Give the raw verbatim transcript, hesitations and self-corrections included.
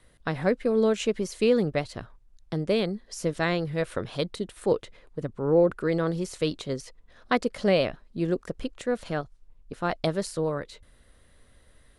I hope your lordship is feeling better." And then, surveying her from head to foot, with a broad grin on his features, "I declare you look the picture of health, if I ever saw it."